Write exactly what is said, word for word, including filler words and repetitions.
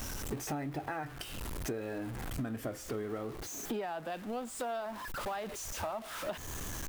It's Time to Act uh, manifesto you wrote. Yeah, that was uh, quite tough.